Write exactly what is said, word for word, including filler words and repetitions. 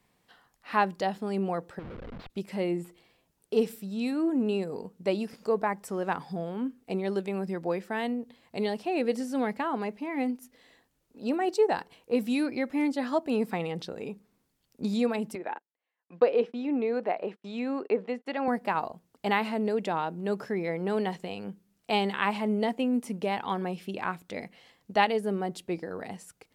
have definitely more privilege, because if you knew that you could go back to live at home and you're living with your boyfriend and you're like, hey, if it doesn't work out, my parents, you might do that. If you your parents are helping you financially, you might do that. But if you knew that if you if this didn't work out and I had no job, no career, no nothing, and I had nothing to get on my feet after, that is a much bigger risk.